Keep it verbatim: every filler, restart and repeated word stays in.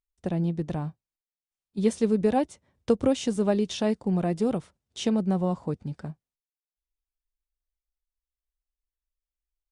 в стороне бедра. Если выбирать, то проще завалить шайку мародеров, чем одного охотника.